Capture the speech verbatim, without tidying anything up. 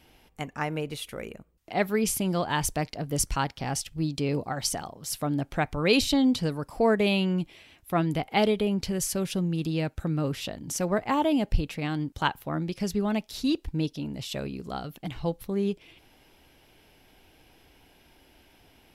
and I may destroy you. Every single aspect of this podcast we do ourselves, from the preparation to the recording, from the editing to the social media promotion. So we're adding a Patreon platform because we want to keep making the show you love and hopefully